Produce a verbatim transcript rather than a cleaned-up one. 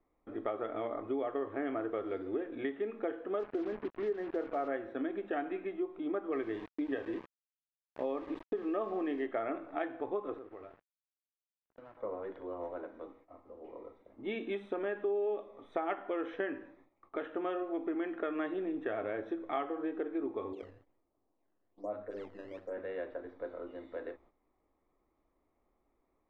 के पास जो ऑर्डर हैं हमारे पास लगे हुए, लेकिन कस्टमर पेमेंट इसलिए नहीं कर पा रहा है इस समय कि चांदी की जो कीमत बढ़ गई इतनी ज़्यादा, और स्थिर न होने के कारण आज बहुत असर पड़ा है। प्रभावित हुआ होगा लगभग आप लोगों का? जी, इस समय तो साठ परसेंट कस्टमर वो पेमेंट करना ही नहीं चाह रहा है, सिर्फ ऑर्डर दे करके रुका हुआ है। बात करें एक महीने पहले या चालीस पैंतालीस दिन पहले